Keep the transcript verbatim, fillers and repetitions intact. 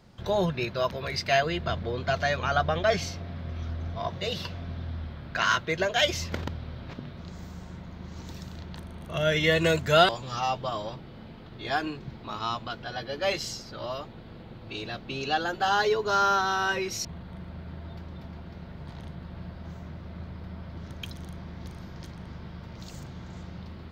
Ko, dito ako may Skyway. Papunta tayong Alabang guys. Okay. Kapit lang guys. Ayan na guys. Ang haba oh. Yan. Mahaba talaga guys. So, pila-pila lang tayo guys.